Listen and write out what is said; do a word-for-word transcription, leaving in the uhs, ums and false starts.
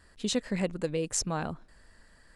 She shook her head with a vague smile.